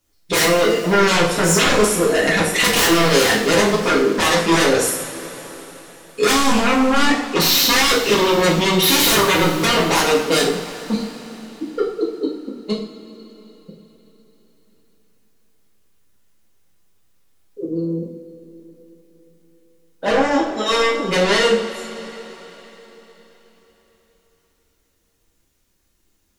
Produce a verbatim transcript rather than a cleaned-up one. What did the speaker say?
يعني هو فزورة بس هتتحكي عنه يعني يا رب تكون تعرفيها بس. ايه هو الشيء اللي ما بيمشيش الا بالضرب على الدم؟ مم. اه اه جماد.